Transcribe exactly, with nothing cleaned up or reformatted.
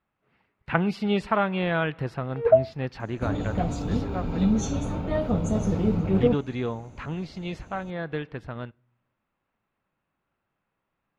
당신이 사랑해야 할 대상은 당신의 자리가 아니라 당신의 생각입니다. 기도드리오, 당신이 사랑해야 될 대상은